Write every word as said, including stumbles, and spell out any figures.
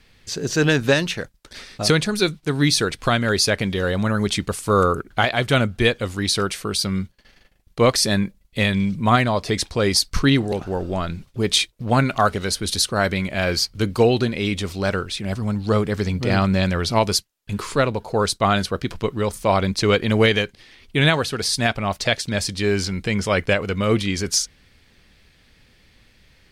It's, it's an adventure. So in terms of the research, primary, secondary, I'm wondering which you prefer. I, I've done a bit of research for some books, and and mine all takes place pre-World War One, which one archivist was describing as the golden age of letters. You know, everyone wrote everything down right. then. There was all this incredible correspondence where people put real thought into it in a way that, you know, now we're sort of snapping off text messages and things like that with emojis. It's